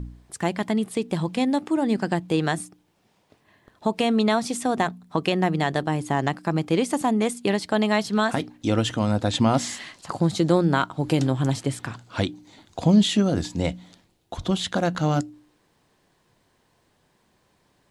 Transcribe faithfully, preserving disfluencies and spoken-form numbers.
使い方について保険のプロに伺っています。保険見直し相談、保険ナビのアドバイザー中亀照久さんです。よろしくお願いします。はい、よろしくお願いいたします。今週どんな保険のお話ですか？はい、今週はですね、今年から変わっ